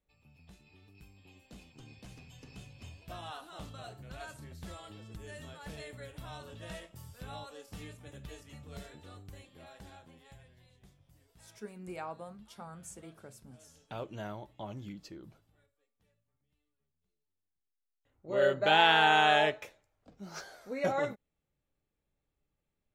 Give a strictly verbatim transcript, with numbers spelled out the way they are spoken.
Bah humbug, no that's too strong, cause it is my favorite holiday. But all this year's been a busy blur, don't think I have the energy. Stream the album Charm City Christmas. Out now on YouTube. We're back! We are